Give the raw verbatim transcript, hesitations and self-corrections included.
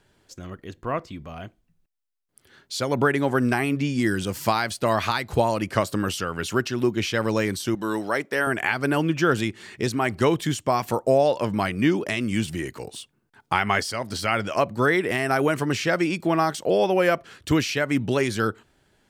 This network is brought to you by... Celebrating over ninety years of five-star, high-quality customer service, Richard Lucas Chevrolet and Subaru, right there in Avenel, New Jersey, is my go-to spot for all of my new and used vehicles. I myself decided to upgrade, and I went from a Chevy Equinox all the way up to a Chevy Blazer.